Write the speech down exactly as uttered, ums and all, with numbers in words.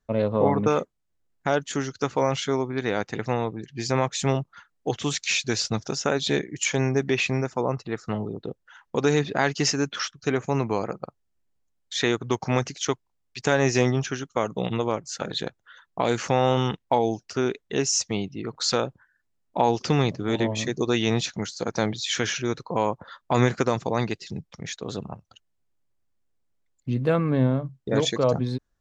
Oraya Orada falanmış. her çocukta falan şey olabilir ya, telefon olabilir. Bizde maksimum otuz kişi de sınıfta sadece üçünde beşinde falan telefon oluyordu. O da hep herkese de tuşlu telefonu bu arada. Şey yok, dokunmatik çok, bir tane zengin çocuk vardı, onda vardı sadece. iPhone altı s miydi yoksa altı mıydı, böyle bir Aa, şeydi. O da yeni çıkmıştı zaten, biz şaşırıyorduk. Aa, Amerika'dan falan getirilmişti o zamanlar. cidden mi ya? Yok ya, Gerçekten. biz